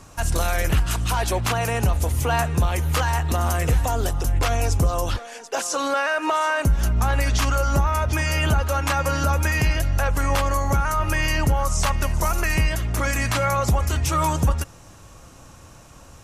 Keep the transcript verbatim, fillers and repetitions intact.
Line, hydroplaning off a flat, my flatline. If I let the brains blow, that's a landmine. I need you to love me like I never loved me. Everyone around me wants something from me. Pretty girls want the truth, but the